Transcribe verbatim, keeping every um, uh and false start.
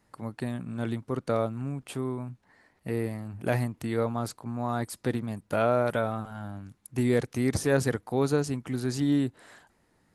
como que no le importaban mucho, eh, la gente iba más como a experimentar, a divertirse, a hacer cosas, incluso si